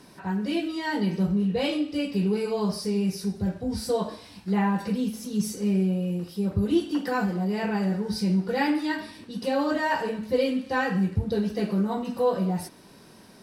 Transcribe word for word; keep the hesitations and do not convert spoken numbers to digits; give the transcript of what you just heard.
Pandemia en el dos mil veinte, que luego se superpuso la crisis eh, geopolítica de la guerra de Rusia en Ucrania y que ahora enfrenta, desde el punto de vista económico, el